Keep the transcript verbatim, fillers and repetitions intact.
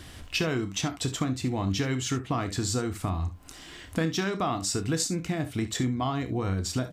Job chapter twenty-one, Job's reply to Zophar. Then Job answered, "Listen carefully to my words. Let